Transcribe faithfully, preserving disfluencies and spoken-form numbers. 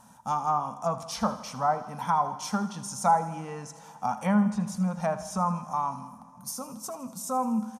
uh, uh, of church, right, and how church and society is. Uh, Arrington Smith had some, um, some, some, some